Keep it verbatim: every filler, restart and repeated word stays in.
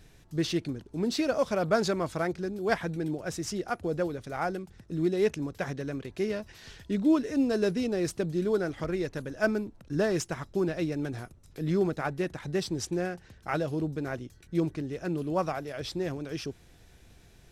باش يكمل. ومن شيرة أخرى بنجامين فرانكلين واحد من مؤسسي أقوى دولة في العالم الولايات المتحدة الأمريكية يقول إن الذين يستبدلون الحرية بالأمن لا يستحقون أيا منها. اليوم تعديت أحد عشر سنة على هروب بن علي، يمكن لأنه الوضع اللي عشناه ونعيشه